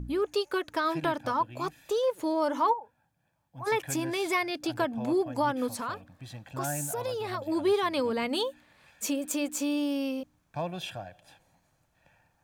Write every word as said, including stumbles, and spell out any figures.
यो ticket counter त कति फोहोर हौ। मलाई चेन्नई जाने टिकट बुक गर्नु छ, कसरी यहाँ उभिरहने होला नि? छी छी छी।